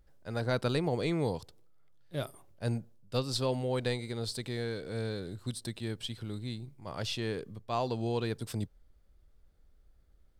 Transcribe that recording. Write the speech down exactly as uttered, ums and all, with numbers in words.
En dan gaat het alleen maar om één woord. Ja. En dat is wel mooi, denk ik, en een stukje, uh, goed stukje psychologie. Maar als je bepaalde woorden, je hebt ook van die